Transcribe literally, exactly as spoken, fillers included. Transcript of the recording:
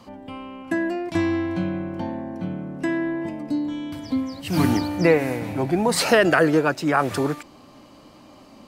신부님, 네. 여긴 뭐 새 날개같이 양쪽으로